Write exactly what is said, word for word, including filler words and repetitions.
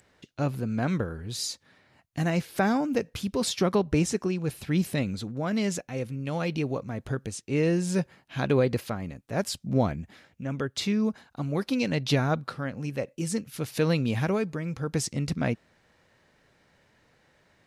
of the members. And I found that people struggle basically with three things. One is, I have no idea what my purpose is. How do I define it? That's one. Number two, I'm working in a job currently that isn't fulfilling me. How do I bring purpose into my